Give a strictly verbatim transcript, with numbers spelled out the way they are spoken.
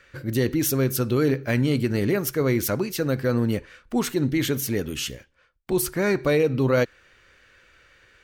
где описывается дуэль Онегина и Ленского и события накануне, Пушкин пишет следующее. «Пускай поэт дурак